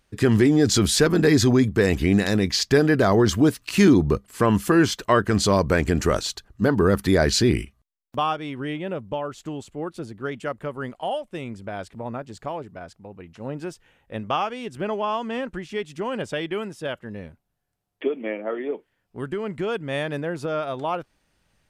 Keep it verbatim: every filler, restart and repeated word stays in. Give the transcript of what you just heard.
The convenience of seven days a week banking and extended hours with Cube from First Arkansas Bank and Trust. Member F D I C. Bobby Regan of Barstool Sports does a great job covering all things basketball, not just college basketball, but he joins us. And Bobby, it's been a while, man. Appreciate you joining us. How you doing this afternoon? Good, man. How are you? We're doing good, man. And there's a, a lot of